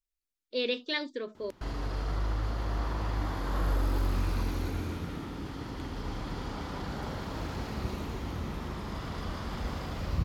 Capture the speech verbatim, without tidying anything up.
Eres claustrofóbico.